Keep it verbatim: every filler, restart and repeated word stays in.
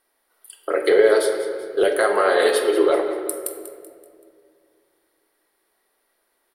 Para que veas, la cama es mi lugar.